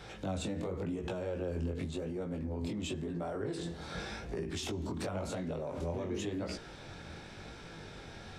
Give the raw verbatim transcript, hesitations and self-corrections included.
l'ancien propriétaire de la pizzeria Milwaukee, M. Bill Maris, et puis c'était au coût de quarante-cinq dollars. Alors,